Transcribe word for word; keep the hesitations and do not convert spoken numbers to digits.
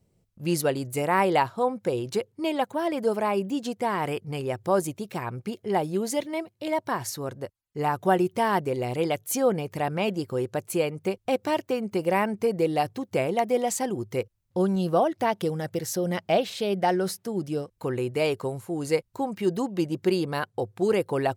Visualizzerai la home page nella quale dovrai digitare negli appositi campi la username e la password. La qualità della relazione tra medico e paziente è parte integrante della tutela della salute. Ogni volta che una persona esce dallo studio con le idee confuse, con più dubbi di prima oppure con la